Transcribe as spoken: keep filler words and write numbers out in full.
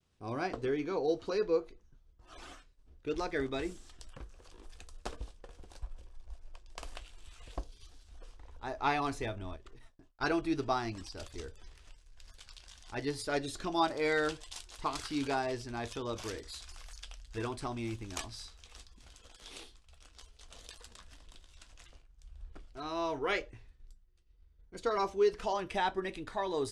All right, there you go. Old playbook. Good luck, everybody. I, I honestly have no idea. I don't do the buying and stuff here. I just I just come on air, talk to you guys, and I fill up breaks. They don't tell me anything else. All right. Let's start off with Colin Kaepernick and Carlos